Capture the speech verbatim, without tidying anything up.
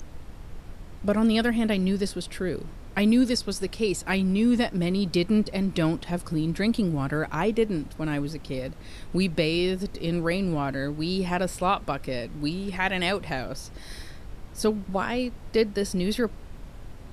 But on the other hand, I knew this was true. I knew this was the case. I knew that many didn't and don't have clean drinking water. I didn't when I was a kid. We bathed in rainwater. We had a slop bucket. We had an outhouse. So why did this news report